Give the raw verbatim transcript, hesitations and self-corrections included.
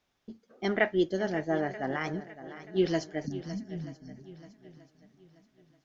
Hem recollit totes les dades de l'any i us les presentem a continuació.